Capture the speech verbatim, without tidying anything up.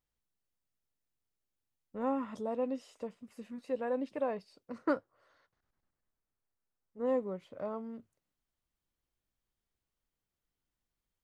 Ja, hat leider nicht, der fünfzig fünfzig hat leider nicht gereicht. Na ja, gut. Ähm,